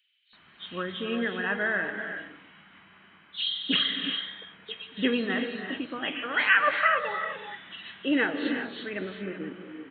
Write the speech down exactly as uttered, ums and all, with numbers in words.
working or whatever, or doing this to people like, you know, you know, freedom of movement.